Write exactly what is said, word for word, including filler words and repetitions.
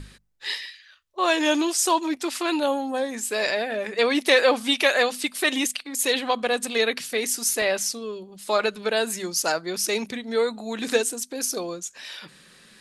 Olha, eu não sou muito fã, não, mas é, é, eu entendo, eu vi que, eu fico feliz que seja uma brasileira que fez sucesso fora do Brasil, sabe? Eu sempre me orgulho dessas pessoas.